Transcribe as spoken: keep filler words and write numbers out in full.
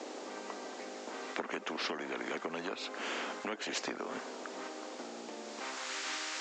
porque tu solidaridad con ellas no ha existido, ¿eh?